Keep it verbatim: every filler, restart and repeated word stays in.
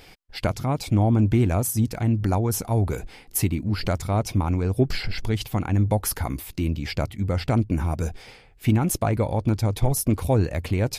Stadtrat Norman Behlers sieht ein blaues Auge. C D U-Stadtrat Manuel Rupsch spricht von einem Boxkampf, den die Stadt überstanden habe. Finanzbeigeordneter Thorsten Kroll erklärt,